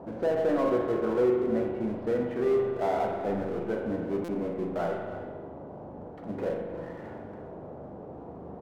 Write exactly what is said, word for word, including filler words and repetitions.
The second of it is the late nineteenth century, uh, at the time it was written in eighteen eighty-five. Okay.